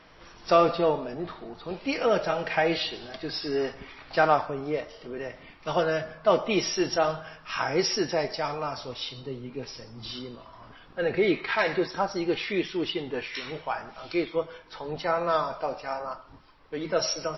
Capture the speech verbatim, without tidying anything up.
召就门徒，从第二章开始呢，就是迦纳婚宴，对不对？然后呢，到第四章还是在迦纳所行的一个神迹嘛。那你可以看，就是它是一个叙述性的循环啊，可以说从迦纳到迦纳，就一到四章